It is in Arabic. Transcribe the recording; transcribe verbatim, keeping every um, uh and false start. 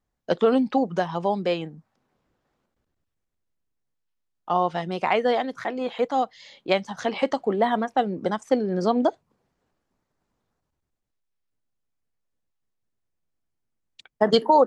لون طوب ده هافون باين. اه فاهماك، عايزه يعني تخلي حيطه، يعني انت هتخلي الحيطه كلها مثلا بنفس النظام ده؟ كديكور